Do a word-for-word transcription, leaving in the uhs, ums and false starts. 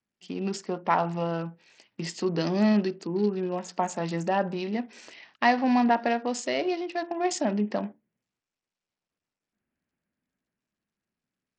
quilos que eu estava estudando e tudo, e umas passagens da Bíblia. Aí eu vou mandar para você e a gente vai conversando então.